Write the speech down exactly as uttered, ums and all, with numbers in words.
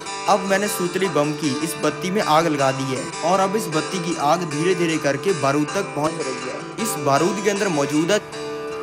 अब मैंने सूतली बम की इस बत्ती में आग लगा दी है और अब इस बत्ती की आग धीरे धीरे करके बारूद तक पहुंच रही है। इस बारूद के अंदर मौजूद है